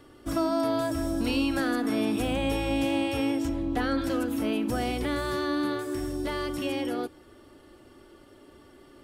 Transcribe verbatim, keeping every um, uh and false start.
Mi madre es tan dulce y buena, la quiero.